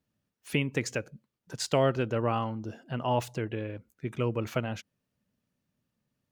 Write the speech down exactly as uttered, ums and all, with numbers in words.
fintechs that that started around and after the, the global financial.